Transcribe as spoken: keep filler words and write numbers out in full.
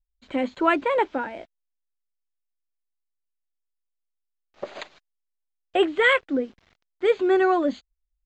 test to identify it. Exactly! This mineral is